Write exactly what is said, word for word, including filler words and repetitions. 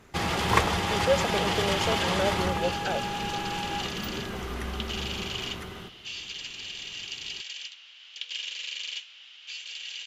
The source of the information are now being worked out.